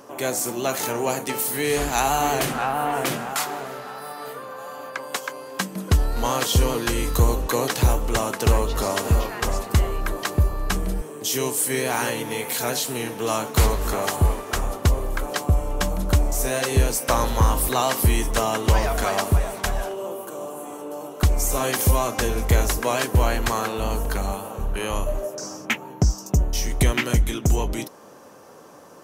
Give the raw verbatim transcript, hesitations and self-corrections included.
كاس الاخر وحدي فيها ماجولي كوكو تحب لا دروكا شوفي عينيك خشمي بلا كوكا سيريوس طمع فلا فيدا لوكا صيفات الكاس باي باي ما لوكا. J'suis qu'un mec, il boit bit